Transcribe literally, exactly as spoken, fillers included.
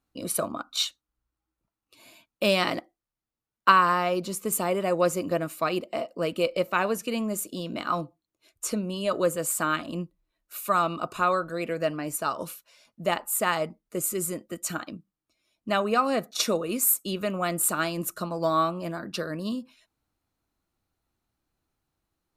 you so much. And I just decided I wasn't going to fight it. Like if I was getting this email, to me, it was a sign from a power greater than myself that said, this isn't the time. Now, we all have choice, even when signs come along in our journey.